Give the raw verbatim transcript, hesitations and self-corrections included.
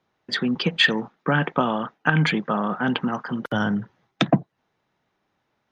between Kitchell, Brad Barr, Andrew Barr and Malcolm Byrne.